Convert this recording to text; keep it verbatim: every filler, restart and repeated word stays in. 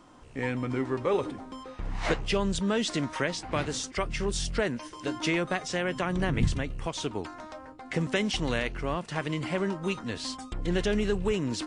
in manoeuvrability. But John's most impressed by the structural strength that Geobat's aerodynamics make possible. Conventional aircraft have an inherent weakness in that only the wings